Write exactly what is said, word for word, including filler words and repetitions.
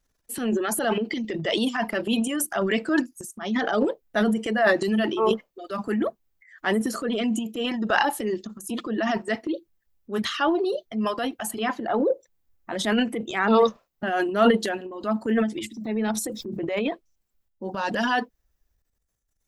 lessons مثلا ممكن تبدأيها كفيديوز او ريكوردز تسمعيها الاول، تاخدي كده جنرال ايديا اه. في الموضوع كله، بعدين تدخلي ان ديتيلد بقى في التفاصيل كلها تذاكري، وتحاولي الموضوع يبقى سريع في الاول علشان تبقي عندك اه. نوليدج عن الموضوع كله، ما تبقيش بتتعبي نفسك في البداية، وبعدها